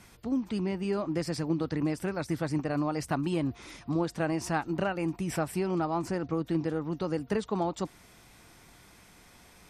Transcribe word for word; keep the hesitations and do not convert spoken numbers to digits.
punto y medio de ese segundo trimestre. Las cifras interanuales también muestran esa ralentización, un avance del Producto Interior Bruto del tres coma ocho por ciento.